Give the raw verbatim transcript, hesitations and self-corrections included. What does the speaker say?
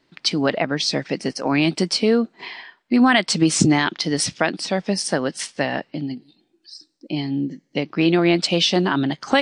to whatever surface it's oriented to. We want it to be snapped to this front surface, so it's the in the in the green orientation. I'm going to click,